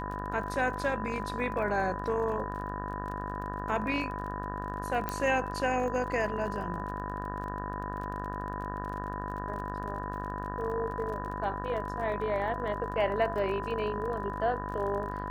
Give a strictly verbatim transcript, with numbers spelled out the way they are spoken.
अच्छा अच्छा बीच भी पड़ा है, तो अभी सबसे अच्छा होगा केरला जाना। अच्छा, तो जो काफ़ी अच्छा आइडिया यार, मैं तो केरला गई भी नहीं हूँ अभी तक, तो